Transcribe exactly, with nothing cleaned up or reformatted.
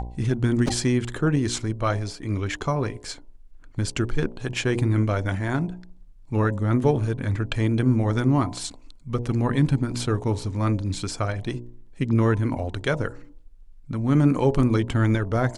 He had been received courteously by his English colleagues. Mister Pitt had shaken him by the hand. Lord Grenville had entertained him more than once, but the more intimate circles of London society ignored him altogether. The women openly turned their backs